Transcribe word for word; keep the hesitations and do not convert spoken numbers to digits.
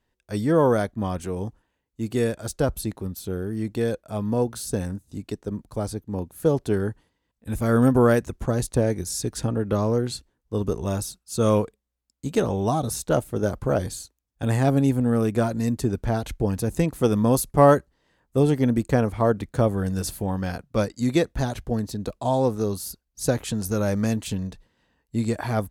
a Eurorack module, you get a step sequencer, you get a Moog synth, you get the classic Moog filter, and if I remember right, the price tag is six hundred dollars, a little bit less. So you get a lot of stuff for that price. And I haven't even really gotten into the patch points. I think for the most part, those are going to be kind of hard to cover in this format, but you get patch points into all of those sections that I mentioned. You get have